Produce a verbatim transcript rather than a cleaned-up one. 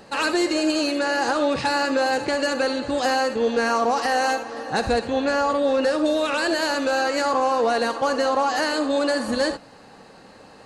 عبده ما أوحى ما كذب الفؤاد ما رأى أفتمارونه على ما يرى ولقد رآه نزلة